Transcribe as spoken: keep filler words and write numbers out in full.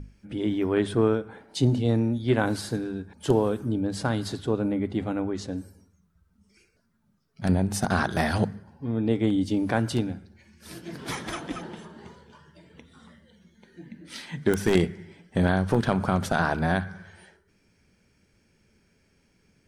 别以为说今天依然是做你们上一次做的那个地方的卫生。อันนั้นสะอาดแล้ว。嗯，那个已经干净了。ดูสิเห็นไหมพวกทำความสะอาดนะ